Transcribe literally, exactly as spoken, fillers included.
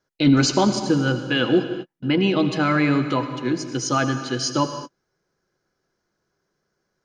In response to the bill, many Ontario doctors decided to stop